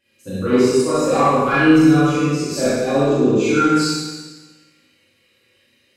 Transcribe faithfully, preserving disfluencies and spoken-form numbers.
Embraces Plus, they offer financing options, accept eligible insurance,